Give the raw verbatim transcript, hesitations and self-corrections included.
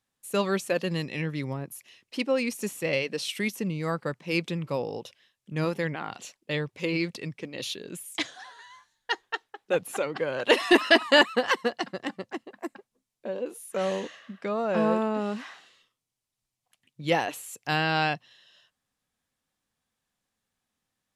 Silver said in an interview once, "People used to say the streets in New York are paved in gold. No, they're not. They're paved in knishes." That's so good. That is so good. Uh, Yes. Uh